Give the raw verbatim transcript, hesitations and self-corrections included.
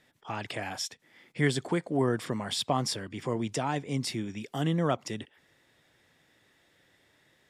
podcast. Here's a quick word from our sponsor before we dive into the uninterrupted